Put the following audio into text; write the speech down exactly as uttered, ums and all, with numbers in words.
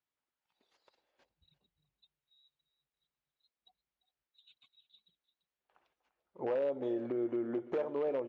Ouais, mais le, le, le Père Noël en